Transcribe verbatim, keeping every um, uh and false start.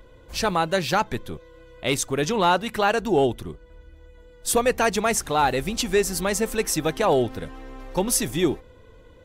chamada jápeto. É escura de um lado e clara do outro. Sua metade mais clara é vinte vezes mais reflexiva que a outra. Como se viu,